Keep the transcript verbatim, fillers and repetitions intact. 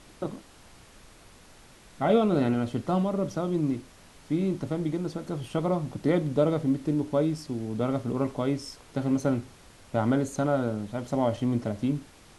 ايوه انا يعني انا شلتها مره بسبب ان في انت فاهم بيجي لنا سؤال كده في الشجره، كنت جايب درجه في الميد ترم كويس ودرجه في الاورال كويس، كنت داخل مثلا في اعمال السنه مش عارف سبعة وعشرين من ثلاثين،